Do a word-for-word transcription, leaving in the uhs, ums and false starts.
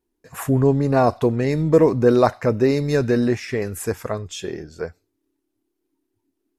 Fu nominato membro dell'Accademia delle Scienze francese.